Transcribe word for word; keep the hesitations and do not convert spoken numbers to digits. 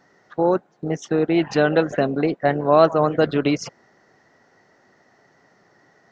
fourth Missouri General Assembly and was on the Judiciary.